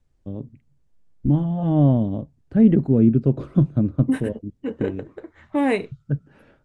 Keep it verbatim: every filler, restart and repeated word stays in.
あ、まあ、体力はいるところだなとは言って、はい。